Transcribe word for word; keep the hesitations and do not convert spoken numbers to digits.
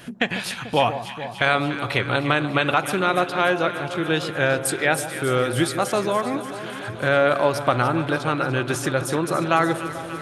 Boah, ähm, okay, mein, mein, mein rationaler Teil sagt natürlich äh, zuerst für Süßwasser sorgen, äh, aus Bananenblättern eine Destillationsanlage